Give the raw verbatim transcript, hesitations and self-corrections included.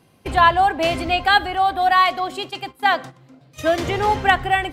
जालोर भेजने का विरोध हो रहा है। दोषी चिकित्सक झुंझुनू प्रकरण